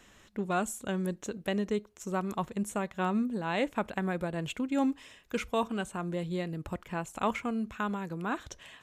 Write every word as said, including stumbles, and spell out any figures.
Du warst äh, mit Benedikt zusammen auf Instagram live, habt einmal über dein Studium gesprochen, das haben wir hier in dem Podcast auch schon ein paar Mal gemacht.